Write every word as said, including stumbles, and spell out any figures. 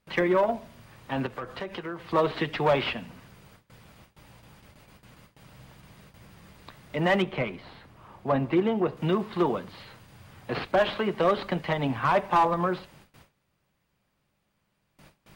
material and the particular flow situation. In any case, when dealing with new fluids, especially those containing high polymers